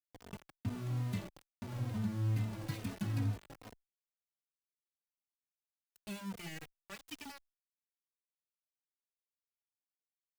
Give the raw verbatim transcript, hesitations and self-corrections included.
In der heutigen